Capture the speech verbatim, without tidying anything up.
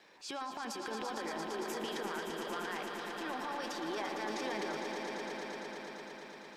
希望唤起更多的人对自闭症儿童的关爱。内容换位体验，让志愿者